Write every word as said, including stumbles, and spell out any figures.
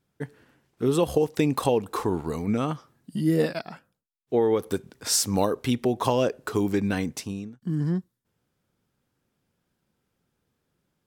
There was a whole thing called Corona. Yeah. Or what the smart people call it, COVID nineteen. Mm-hmm.